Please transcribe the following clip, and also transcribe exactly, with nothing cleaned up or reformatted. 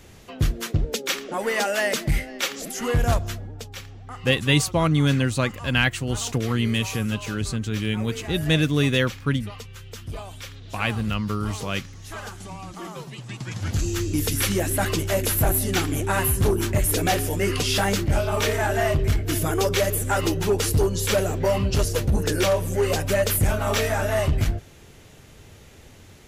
How we are like straight up. They, they spawn you in, there's like an actual story mission that you're essentially doing, which admittedly they're pretty by the numbers, like... If you see a sack me ecstasy on me ass, go the X M L for make it shine. If I no get, I go broke stone, swell a bomb just to prove the love way I get.